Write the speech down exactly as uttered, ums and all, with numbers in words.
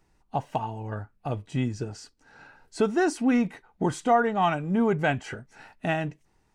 a follower of Jesus. So this week, we're starting on a new adventure. And